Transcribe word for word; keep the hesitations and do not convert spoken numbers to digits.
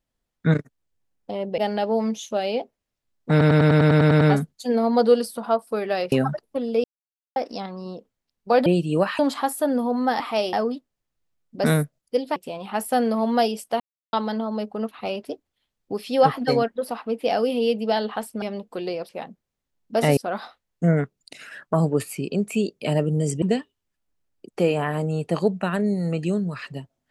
مم. آه، بجنبهم شوية. ما حسيتش ان هما دول الصحاب for life. ايوه. صحاب الكلية يعني برضه غيري واحد. مش حاسة ان هما حقيقي قوي، بس مم. still fact يعني حاسة ان هما يستحقوا عما ان هما يكونوا في حياتي. وفي واحدة اوكي. برضه صاحبتي قوي، هي دي بقى اللي حاسة ان هي من الكلية يعني. بس ايوه. الصراحة مم. ما هو بصي انتي، انا بالنسبه لي ده ت- يعني تغب عن مليون واحده.